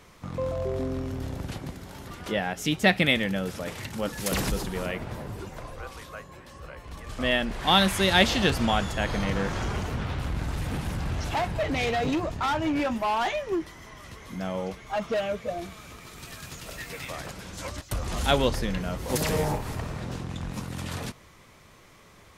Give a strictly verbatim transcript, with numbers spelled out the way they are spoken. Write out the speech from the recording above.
Yeah, see, Tekinator knows like what what it's supposed to be like. Man, honestly, I should just mod Tekinator. Tekinator, are you out of your mind? No. Okay, okay. I will soon enough. We'll see.